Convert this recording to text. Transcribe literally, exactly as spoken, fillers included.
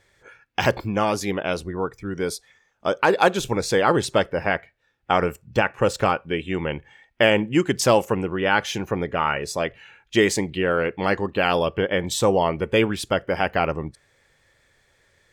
ad nauseum as we work through this. Uh, I, I just want to say I respect the heck out of Dak Prescott, the human. And you could tell from the reaction from the guys like Jason Garrett, Michael Gallup, and so on, that they respect the heck out of him.